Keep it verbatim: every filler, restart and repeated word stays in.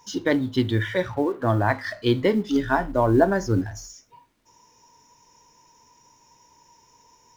municipalités de Ferro dans l'Acre et d'Envira dans l'Amazonas.